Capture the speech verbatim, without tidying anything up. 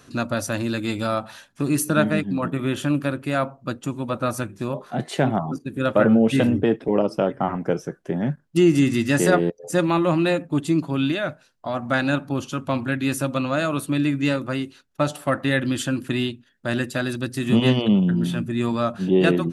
इतना पैसा ही लगेगा। तो इस तरह का हम्म एक हम्म हम्म। मोटिवेशन करके आप बच्चों को बता सकते हो। अच्छा हाँ, उससे फिर अपना जी प्रमोशन जी पे थोड़ा सा काम कर सकते हैं जी जी जी जैसे आप, कि जैसे मान लो हमने कोचिंग खोल लिया और बैनर पोस्टर पंपलेट ये सब बनवाया और उसमें लिख दिया भाई फर्स्ट फोर्टी एडमिशन फ्री, पहले चालीस बच्चे जो भी आए एडमिशन हम्म फ्री होगा। ये या तो